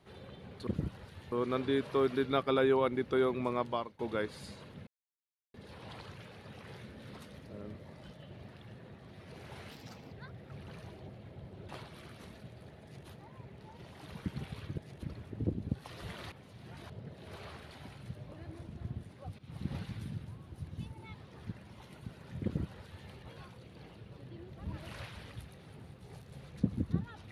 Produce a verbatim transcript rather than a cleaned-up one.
So, so nandito, hindi nakalayuan dito yung mga barko guys. Ayan.